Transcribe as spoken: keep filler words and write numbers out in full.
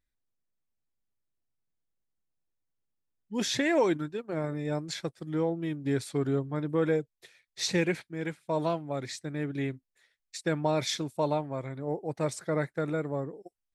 Bu şey oyunu değil mi? Yani yanlış hatırlıyor olmayayım diye soruyorum. Hani böyle şerif merif falan var işte ne bileyim. İşte Marshall falan var. Hani o, o tarz karakterler var.